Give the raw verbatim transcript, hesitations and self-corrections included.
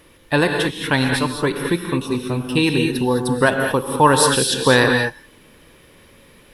Electric trains operate frequently from Keighley towards Bradford Forrester Square.